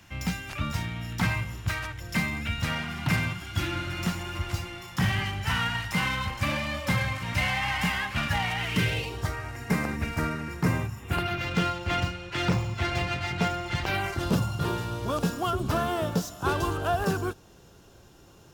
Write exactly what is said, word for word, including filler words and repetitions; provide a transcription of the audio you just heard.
With one glance, I was able